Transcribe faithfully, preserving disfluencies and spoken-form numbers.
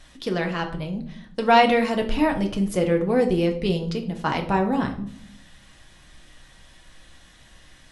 happening the writer had apparently considered worthy of being dignified by rhyme.